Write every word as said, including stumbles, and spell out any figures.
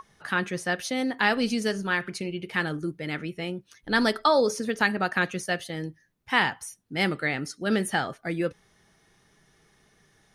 contraception, I always use it as my opportunity to kind of loop in everything. And I'm like, oh, since we're talking about contraception, P A P S, mammograms, women's health, are you a